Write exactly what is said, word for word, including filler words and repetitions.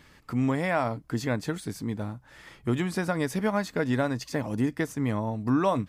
근무해야 그 시간 채울 수 있습니다. 요즘 세상에 새벽 한 시까지 일하는 직장이 어디 있겠으며 물론